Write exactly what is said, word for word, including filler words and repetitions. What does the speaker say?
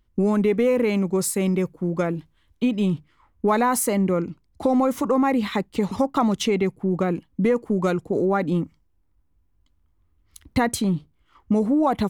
wonde be renugo sende kugal. Ɗiɗi, wala sendol. Ko moi fu ɗo mari hakke hokka mo cede kugal be kugal ko o waɗi. Tati, mo huwata